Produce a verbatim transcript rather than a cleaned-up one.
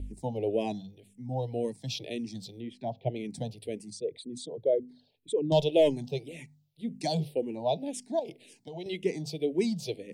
in Formula One, more and more efficient engines and new stuff coming in twenty twenty-six, and you sort of go, you sort of nod along and think, yeah, you go Formula One, that's great. But when you get into the weeds of it,